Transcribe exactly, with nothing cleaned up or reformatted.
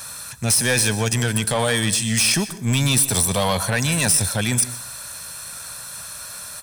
На связи Владимир Николаевич Ющук, министр здравоохранения Сахалинска.